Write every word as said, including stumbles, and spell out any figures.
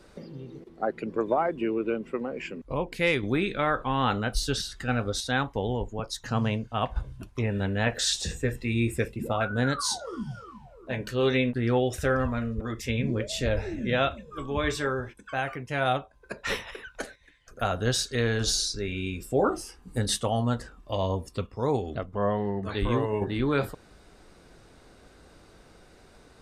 I can provide you with information. Okay, we are on. That's just kind of a sample of what's coming up in the next fifty, fifty-five minutes, including the old Thurman routine, which, uh, yeah, the boys are back in town. Uh, this is the fourth installment of the probe. The probe. The, the, U, the U F O.